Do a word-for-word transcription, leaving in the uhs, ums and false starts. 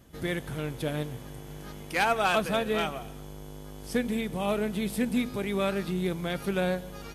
पेर खण चाहिनि। क्या बात है, असांजे सिंधी भाउरनि जी सिंधी परिवार जी ये महफ़िल है।